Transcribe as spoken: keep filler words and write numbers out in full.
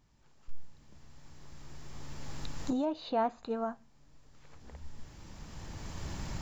я счастлива